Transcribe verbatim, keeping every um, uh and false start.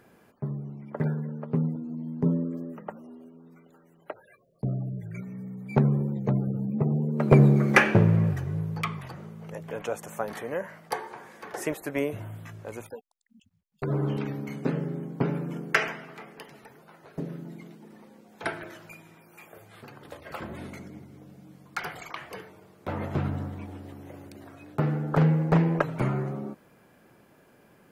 Adjust the fine tuner. Seems to be as if